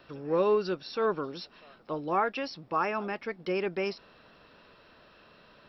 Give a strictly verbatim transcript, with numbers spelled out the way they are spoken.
rows of servers, the largest biometric database